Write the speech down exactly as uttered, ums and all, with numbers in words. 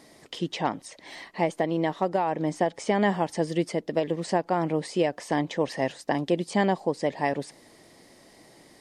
Քիչ անց Հայաստանի նախագահ Արմեն Սարգսյանը հարցազրույց է տվել ռուսական Ռոսիա քսանչորս հեռուստաընկերությանը, խոսել հայ-ռուս